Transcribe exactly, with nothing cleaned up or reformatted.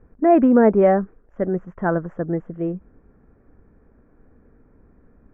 "Maybe, my dear," said Missus Tulliver submissively.